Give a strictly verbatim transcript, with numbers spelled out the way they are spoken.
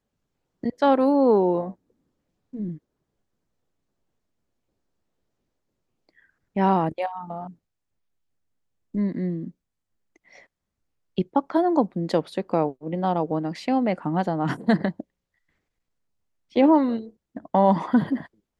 진짜로. 음. 야, 아니야. 응, 응. 입학하는 건 문제 없을 거야. 우리나라 워낙 시험에 강하잖아. 시험, 어,